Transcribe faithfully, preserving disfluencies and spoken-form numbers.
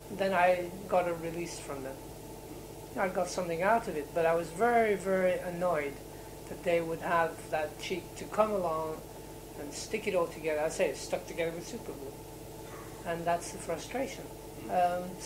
then I got a release from them. I got something out of it, but I was very, very annoyed that they would have that cheek to come along and stick it all together. I say it's stuck together with super glue. And that's the frustration. Um,